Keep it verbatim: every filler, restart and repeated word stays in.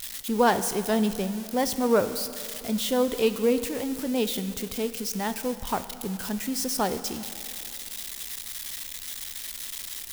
He was, if anything, less morose, and showed a greater inclination to take his natural part in country society.